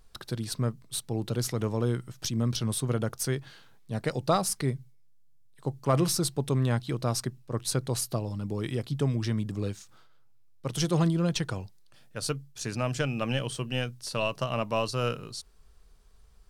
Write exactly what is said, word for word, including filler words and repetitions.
který jsme spolu tady sledovali v přímém přenosu v redakci, nějaké otázky? Jako kladl jsi potom nějaké otázky, proč se to stalo, nebo jaký to může mít vliv? Protože tohle nikdo nečekal. Já se přiznám, že na mě osobně celá ta anabáze